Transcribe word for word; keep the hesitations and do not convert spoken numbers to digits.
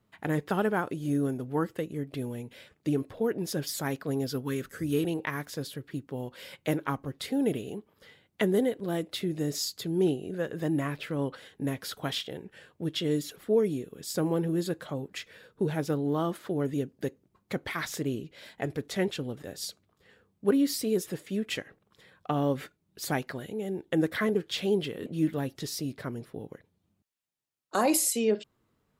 And I thought about you and the work that you're doing, the importance of cycling as a way of creating access for people and opportunity. And then it led to this, to me, the, the natural next question, which is for you, as someone who is a coach, who has a love for the, the capacity and potential of this. What do you see as the future of cycling and, and the kind of changes you'd like to see coming forward? I see a